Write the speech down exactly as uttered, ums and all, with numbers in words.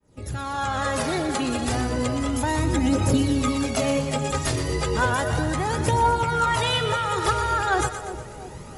काज विलंबन कीजे आतुर